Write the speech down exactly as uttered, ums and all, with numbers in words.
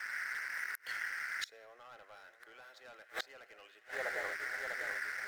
Se on aina vähän. Kyllähän siellä, sielläkin olisi, sielläkin olisi, sielläkin olisi.